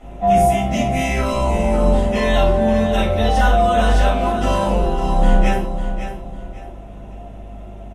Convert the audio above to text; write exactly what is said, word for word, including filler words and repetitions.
Que se desviou, era puro da igreja, agora já mudou.